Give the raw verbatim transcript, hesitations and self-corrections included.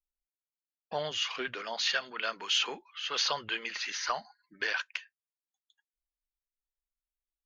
onze rue de l'Ancien Moulin Bossot, soixante-deux mille six cents Berck